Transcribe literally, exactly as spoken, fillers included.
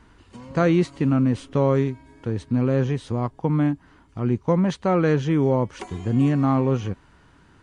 Ta istina ne stoji, to jest ne leži svakome, ali kome šta leži uopšte, da nije naložen.